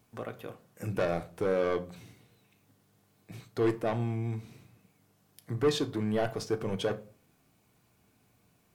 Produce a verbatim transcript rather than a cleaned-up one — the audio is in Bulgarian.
добър актьор. Да, тъ... той там беше до някаква степен очак